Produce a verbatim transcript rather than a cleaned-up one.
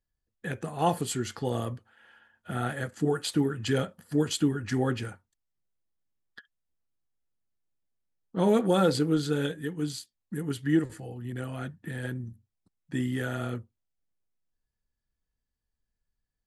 at the Officers Club uh, at Fort Stewart, Fort Stewart, Georgia. Oh, it was. It was. Uh, it was. It was beautiful. You know, I, and the uh,